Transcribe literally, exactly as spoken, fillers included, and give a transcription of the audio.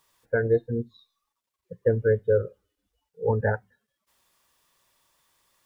conditions, the temperature won't act.